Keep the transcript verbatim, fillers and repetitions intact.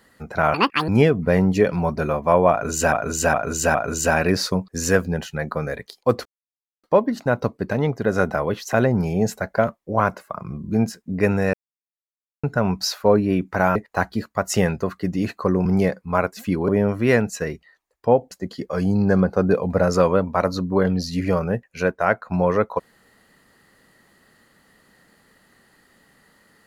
centralna nie będzie modelowała za, za, za zarysu zewnętrznego nerki. Odpowiedź na to pytanie, które zadałeś, wcale nie jest taka łatwa, więc generalnie pamiętam w swojej pracy takich pacjentów, kiedy ich kolumny martwiły. Powiem więcej, po styki o inne metody obrazowe bardzo byłem zdziwiony, że tak może